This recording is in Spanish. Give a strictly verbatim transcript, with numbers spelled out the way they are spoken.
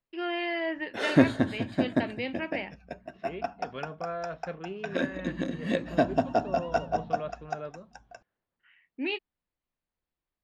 de, de- del rap. De hecho, él también rapea. ¿Sí? ¿Es bueno para hacer rimas y hacer sus beatbox o, o solo hace una de las dos? Mira,